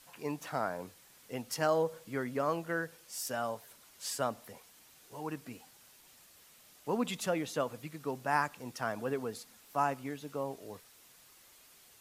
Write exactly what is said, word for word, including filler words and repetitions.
in time and tell your younger self something, what would it be? What would you tell yourself if you could go back in time, whether it was five years ago or